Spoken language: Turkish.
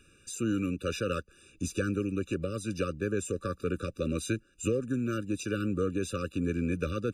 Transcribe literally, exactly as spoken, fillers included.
Suyunun taşarak İskenderun'daki bazı cadde ve sokakları kaplaması zor günler geçiren bölge sakinlerini daha da